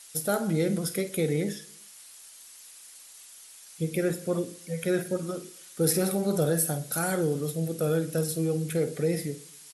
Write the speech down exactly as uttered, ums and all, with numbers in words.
Están bien, ¿vos qué querés? ¿Qué querés por, qué querés por, lo- pues que los computadores están caros, los computadores ahorita han subido mucho de precio.